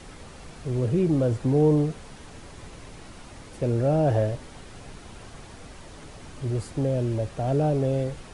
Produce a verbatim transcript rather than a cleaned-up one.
वही मज़मून चल रहा है जिसमें अल्लाह ताला ने